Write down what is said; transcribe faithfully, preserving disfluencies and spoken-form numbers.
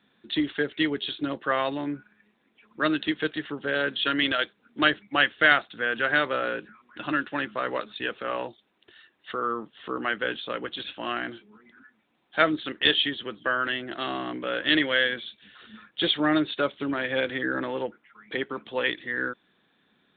two fifty, which is no problem. Run the two fifty for veg. I mean, I, my my fast veg. I have a one twenty-five watt C F L for for my veg side, which is fine. Having some issues with burning, um, but anyways, just running stuff through my head here on a little paper plate here.